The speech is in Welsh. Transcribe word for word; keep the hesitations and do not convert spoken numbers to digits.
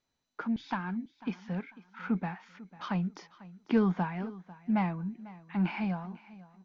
Cwm Llan, Uthr, Rhywbeth, Paent, Gulddail, Mewn, Angheuol.